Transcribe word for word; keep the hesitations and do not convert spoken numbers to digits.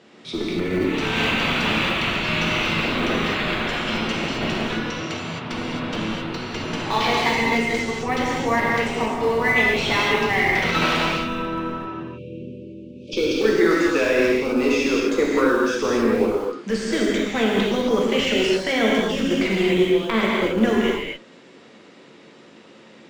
So the community. All those having business before this court, please come forward and you shall be heard. Judge, we're here today on an issue of temporary restraining order. The suit claimed local officials failed to give the community adequate notice.